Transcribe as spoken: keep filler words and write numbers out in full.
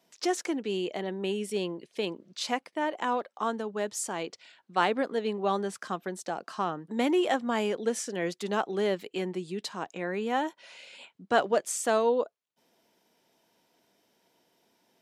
It's just going to be an amazing thing. Check that out on the website, vibrant living wellness conference dot com. Many of my listeners do not live in the Utah area, but what's so